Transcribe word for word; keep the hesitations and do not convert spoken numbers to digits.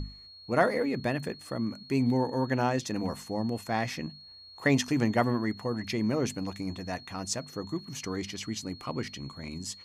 Would our area benefit from being more organized in a more formal fashion? Crain's Cleveland government reporter Jay Miller has been looking into that concept for a group of stories just recently published in Crain's.